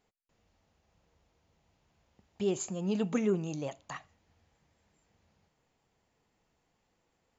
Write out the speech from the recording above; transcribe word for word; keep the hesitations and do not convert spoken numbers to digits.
песня не люблю niletto